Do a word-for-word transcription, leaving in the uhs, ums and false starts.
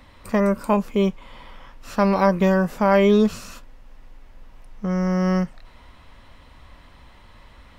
can copy some other files. Mm.